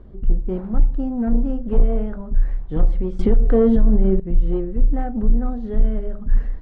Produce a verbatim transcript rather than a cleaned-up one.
C'est moi qui n'en ai guère, j'en suis sûre que j'en ai vu, j'ai vu la boulangère.